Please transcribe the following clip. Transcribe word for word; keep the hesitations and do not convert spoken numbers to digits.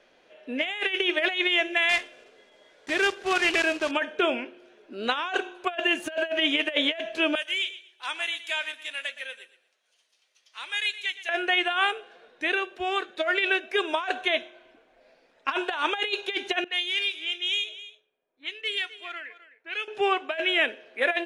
நேரடி விளைவு என்ன? திருப்பூரிலிருந்து மட்டும் நாற்பது சதவிகித ஏற்றுமதி அமெரிக்காவிற்கு நடக்கிறது. அமெரிக்க சந்தைதான் திருப்பூர் தொழிலுக்கு மார்க்கெட். அந்த அமெரிக்க சந்தையில் இனி இந்திய பொருள் திருப்பூர் பனியன் இறங்க